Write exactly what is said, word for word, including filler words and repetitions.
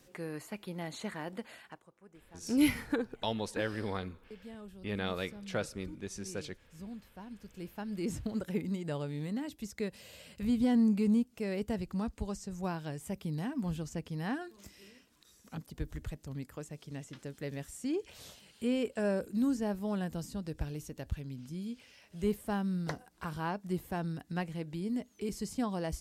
Sakina Sherad à propos des femmes. Almost everyone. You know, like, trust me, this is such a... Ondes femmes, toutes les femmes des ondes réunies dans Remue Ménage, puisque Viviane Guenic est avec moi pour recevoir Sakina. Bonjour Sakina. Un petit peu plus près de ton micro, Sakina, s'il te plaît, merci. Et euh, nous avons l'intention de parler cet après-midi des femmes arabes, des femmes maghrébines, et ceci en relation